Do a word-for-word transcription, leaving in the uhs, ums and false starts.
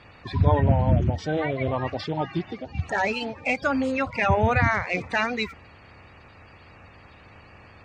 visitado la, la sede de la natación artística. Ahí, estos niños que ahora están